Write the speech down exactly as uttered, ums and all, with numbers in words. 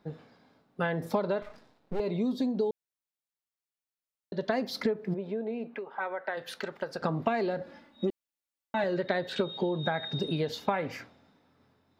and for that we are using those the TypeScript. We you need to have a TypeScript as a compiler which will compile the TypeScript code back to the E S five.